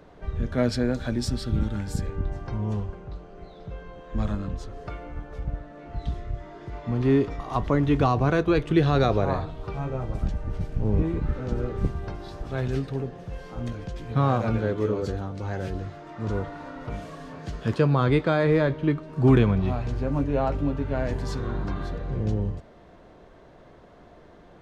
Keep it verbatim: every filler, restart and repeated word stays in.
या काळसाच्या खालीच सगळं रहस्य आहे हो महाराजांचं. म्हणजे आपण जे गाभारा आहे तो ॲक्च्युली हा गाभारा आहे. हा गाभारा आहे हो. राहिलेलं थोडं अंग आहे. हां अंग आहे बरोबर आहे. हां बाहेर राहिले बरोबर. ह्याच्या मागे काय आहे ॲक्च्युली गूढ आहे म्हणजे ह्याच्यामध्ये आतमध्ये काय आहे ते सगळं हो.